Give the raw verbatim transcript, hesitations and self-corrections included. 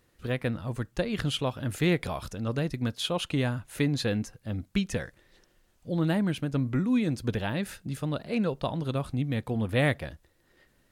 Gesprekken over tegenslag en veerkracht. En dat deed ik met Saskia, Vincent en Pieter. Ondernemers met een bloeiend bedrijf die van de ene op de andere dag niet meer konden werken.